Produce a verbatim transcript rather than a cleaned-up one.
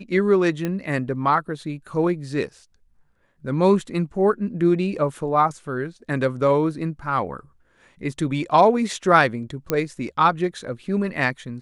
irreligion and democracy coexist, the most important duty of philosophers and of those in power is to be always striving to place the objects of human actions